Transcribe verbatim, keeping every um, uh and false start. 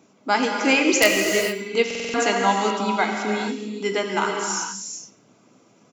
but he claims that the di- difference and novelty rightfully didn't last.